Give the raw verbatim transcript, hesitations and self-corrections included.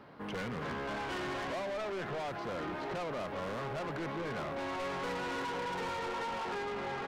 ten or... Well, whatever your clock says. It's coming up, all right? Have a good day now.